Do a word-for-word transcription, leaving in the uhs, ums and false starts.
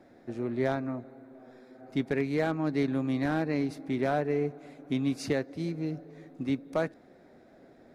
Giuliano, ti preghiamo di illuminare e ispirare iniziative di pace